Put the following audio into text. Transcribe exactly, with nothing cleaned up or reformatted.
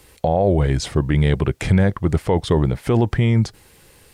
always for being able to connect with the folks over in the Philippines.